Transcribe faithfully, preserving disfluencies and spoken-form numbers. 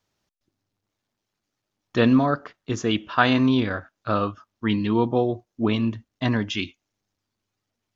Denmark is a pioneer of renewable wind energy.